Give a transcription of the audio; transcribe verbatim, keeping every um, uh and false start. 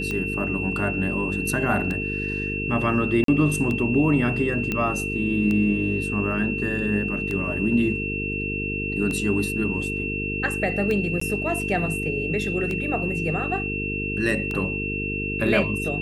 se farlo con carne o senza carne, ma fanno dei noodles molto buoni, anche gli antipasti sono veramente particolari, quindi ti consiglio questi due posti. Aspetta, quindi questo qua si chiama Stay, invece quello di prima come si chiamava? Letto. Letto.